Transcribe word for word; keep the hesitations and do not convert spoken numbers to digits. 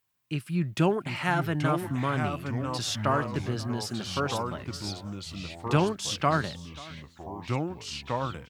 if you don't have you enough don't money have enough to start money the business in the first place, don't start it. Don't start it.